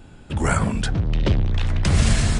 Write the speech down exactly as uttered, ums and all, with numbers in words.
ground.